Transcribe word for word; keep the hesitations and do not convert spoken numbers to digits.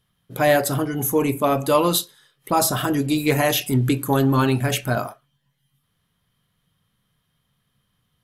The payout's one hundred forty-five dollars plus one hundred gigahash in Bitcoin mining hash power.